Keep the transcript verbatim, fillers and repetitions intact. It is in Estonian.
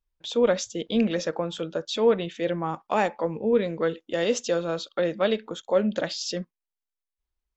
Suuresti Inglise konsultatsioonifirma AECOM uuringul ja Eesti osas olid valikus kolm trassi.